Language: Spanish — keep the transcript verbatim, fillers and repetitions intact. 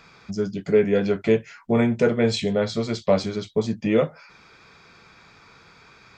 Entonces yo creería yo que una intervención a esos espacios es positiva.